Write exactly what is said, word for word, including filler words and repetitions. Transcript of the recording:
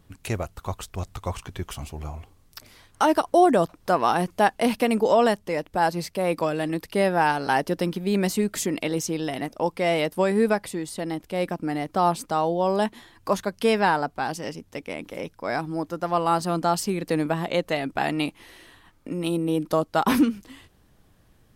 kevät kaksituhattakaksikymmentäyksi on sulle ollut? Aika odottava, että ehkä niin kuin olettiin, että pääsisi keikoille nyt keväällä, että jotenkin viime syksyn eli silleen, että okei, että voi hyväksyä sen, että keikat menee taas tauolle, koska keväällä pääsee sitten tekemään keikkoja, mutta tavallaan se on taas siirtynyt vähän eteenpäin, niin, niin, niin tota,